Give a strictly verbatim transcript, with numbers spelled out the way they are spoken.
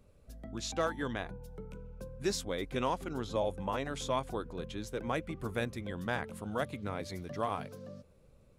Restart your Mac. This way can often resolve minor software glitches that might be preventing your Mac from recognizing the drive.